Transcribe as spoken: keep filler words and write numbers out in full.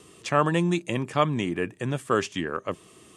determining the income needed in the first year of